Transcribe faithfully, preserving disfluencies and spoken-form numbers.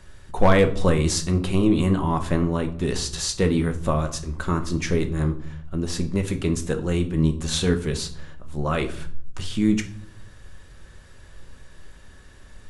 quiet place and came in often like this to steady her thoughts and concentrate them on the significance that lay beneath the surface of life. The huge